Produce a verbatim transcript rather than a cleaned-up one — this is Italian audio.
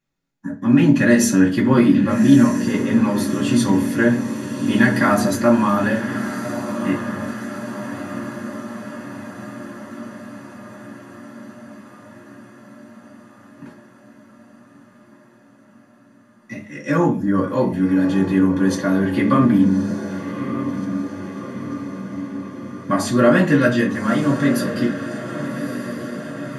A me interessa perché poi il bambino che è nostro ci soffre, viene a casa, sta male. E... È, è ovvio, è ovvio che la gente rompe le scatole perché i bambini, ma sicuramente la gente, ma io non penso che